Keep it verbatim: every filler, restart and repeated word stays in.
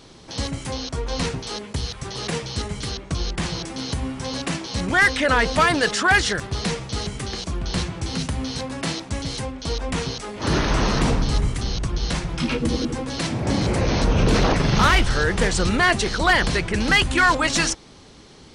Where can I find the treasure? I've heard there's a magic lamp that can make your wishes